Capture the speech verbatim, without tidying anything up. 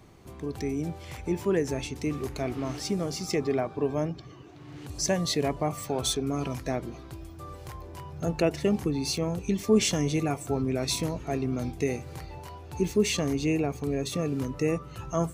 protéines, il faut les acheter localement. Sinon, si c'est de la provence, ça ne sera pas forcément rentable. En quatrième position, il faut changer la formulation alimentaire. Il faut changer la formulation alimentaire en